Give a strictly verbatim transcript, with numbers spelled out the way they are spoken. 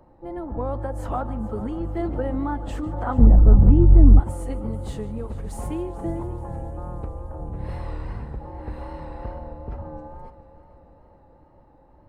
In a world that's hardly believing, but in my truth I'm never leaving. My signature you're perceiving.